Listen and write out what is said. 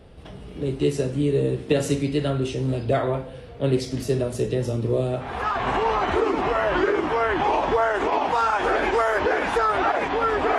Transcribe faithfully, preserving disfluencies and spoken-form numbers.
On était, c'est-à-dire persécutés dans le chemin de la da'wa, on l'expulsait dans certains endroits.